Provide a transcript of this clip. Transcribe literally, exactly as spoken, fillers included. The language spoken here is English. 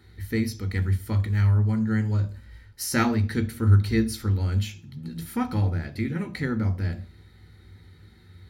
Facebook every fucking hour wondering what Sally cooked for her kids for lunch. Fuck all that, dude. I don't care about that.